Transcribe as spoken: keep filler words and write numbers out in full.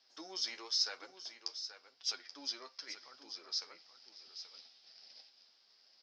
two zero seven, sorry, two zero three, not two zero seven,